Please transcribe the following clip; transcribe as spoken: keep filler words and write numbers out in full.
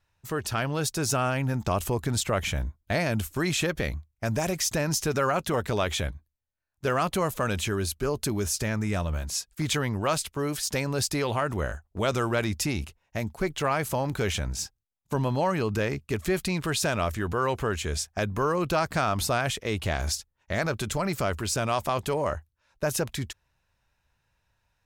For timeless design and thoughtful construction, and free shipping, and that extends to their outdoor collection. Their outdoor furniture is built to withstand the elements, featuring rust-proof stainless steel hardware, weather-ready teak, and quick-dry foam cushions. For Memorial Day, get fifteen percent off your Burrow purchase at burrow.com slash ACAST and up to twenty-five percent off outdoor. That's up to